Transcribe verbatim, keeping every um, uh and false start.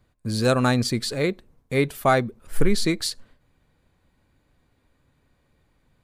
zero nine six eight, eight five three six,